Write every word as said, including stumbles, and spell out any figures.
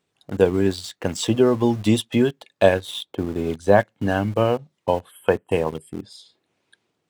There is considerable dispute as to the exact number of fatalities.